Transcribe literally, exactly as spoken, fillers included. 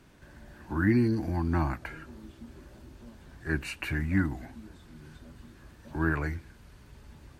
Reading or not, it's to you, really.